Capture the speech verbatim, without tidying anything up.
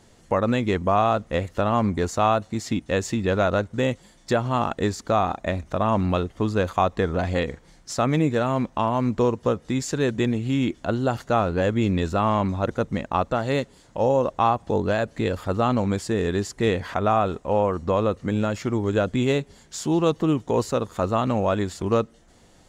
पढ़ने के बाद एहतराम के साथ किसी ऐसी जगह रख दें जहां इसका एहतराम मलफूज़ खातिर रहे। सामिनी किराम, आम तौर पर तीसरे दिन ही अल्लाह का गैबी निज़ाम हरकत में आता है और आपको गैब के ख़ज़ानों में से रिज़्क़े हलाल और दौलत मिलना शुरू हो जाती है। सूरतुल कौसर ख़ज़ानों वाली सूरत